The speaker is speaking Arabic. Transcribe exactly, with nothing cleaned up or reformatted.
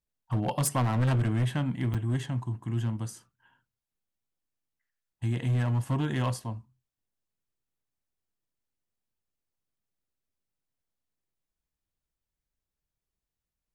هو اصلا عاملها بريفيشن ايفالويشن كونكلوجن بس. هي هي المفروض ايه اصلا؟